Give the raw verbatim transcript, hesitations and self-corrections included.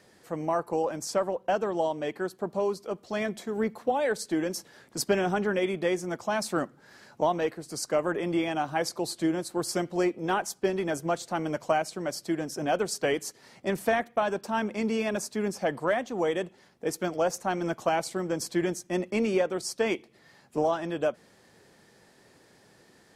From Markle and several other lawmakers proposed a plan to require students to spend one hundred eighty days in the classroom. Lawmakers discovered Indiana high school students were simply not spending as much time in the classroom as students in other states. In fact, by the time Indiana students had graduated, they spent less time in the classroom than students in any other state. The law ended up